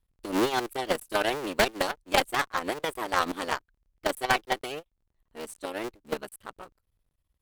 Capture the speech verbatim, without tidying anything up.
तुम्ही आमचं रेस्टॉरंट निवडलं याचा आनंद झाला आम्हाला. कसं वाटलं ते? रेस्टॉरंट व्यवस्थापक.